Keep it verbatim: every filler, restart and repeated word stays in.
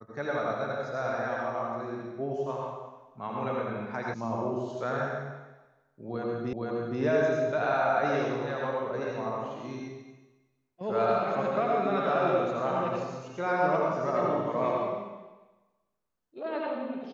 بتكلم على الأداة نفسها، هي عبارة عن زي بوصة معمولة من حاجة اسمها بوص، فاهم؟ وبي- وبيعزف بقى أي أغنية برضه، أي معرفش إيه. هو ففكرت إن أنا أتعلم بصراحة، بس المشكلة عندي وقت بقى وفراغ. لا هتاخد منك